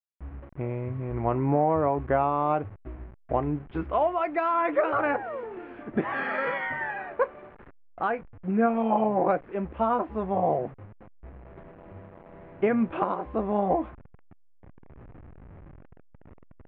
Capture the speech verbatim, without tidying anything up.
And one more, oh god. One just, oh my god, I got it! I, no, that's impossible. Impossible.